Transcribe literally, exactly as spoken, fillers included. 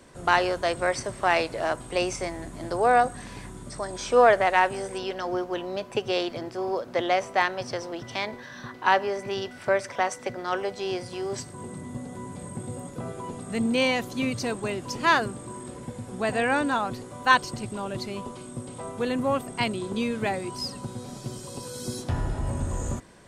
biodiversified uh, place in, in the world, to ensure that obviously, you know, we will mitigate and do the less damage as we can. Obviously, first-class technology is used. The near future will tell whether or not that technology will involve any new roads.